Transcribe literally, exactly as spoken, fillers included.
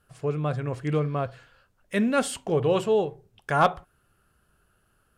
φως μας, είναι ο φίλος μας. Ένα σκοτώσω κάποιον